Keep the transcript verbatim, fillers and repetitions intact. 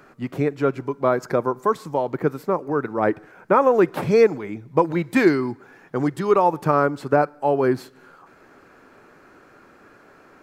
You can't judge a book by its cover. First of all, because it's not worded right. Not only can we, but we do, and we do it all the time, so that always